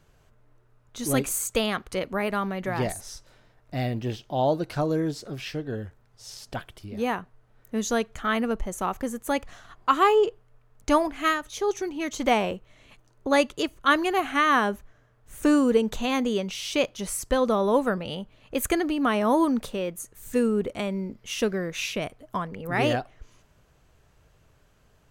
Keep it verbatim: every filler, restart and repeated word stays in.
Just like, like stamped it right on my dress. Yes. And just all the colors of sugar stuck to you. Yeah. It was like kind of a piss off because it's like, I don't have children here today. Like if I'm going to have food and candy and shit just spilled all over me, it's going to be my own kids' food and sugar shit on me, right? Yeah.